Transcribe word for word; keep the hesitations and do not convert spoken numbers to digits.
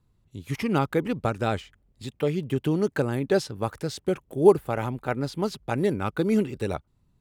یہ چھ ناقابل برداشت ز تۄہہ دیُتوٕ نہٕ کلائنٹس وقتس پیٹھ کوڈ فراہم کرنس منٛز پننہ ناکٲمی ہُند اطلاع۔